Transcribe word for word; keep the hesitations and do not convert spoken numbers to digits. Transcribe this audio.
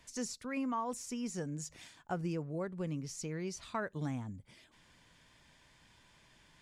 to stream all seasons of the award-winning series Heartland.